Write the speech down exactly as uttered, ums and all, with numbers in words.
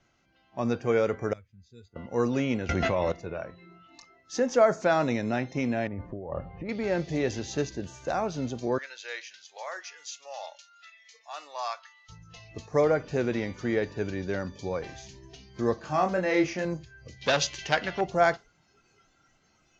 on the Toyota Production System, or Lean as we call it today. Since our founding in nineteen ninety-four, G B M T has assisted thousands of organizations, large and small, to unlock the productivity and creativity of their employees through a combination of best technical practice